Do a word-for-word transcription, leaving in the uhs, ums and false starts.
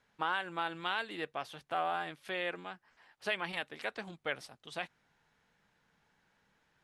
mal, mal, mal, y de paso estaba enferma. O sea, imagínate, el gato es un persa. Tú sabes